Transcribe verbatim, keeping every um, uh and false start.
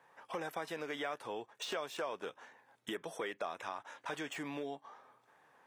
后来发现那个丫头笑笑的，也不回答他，他就去摸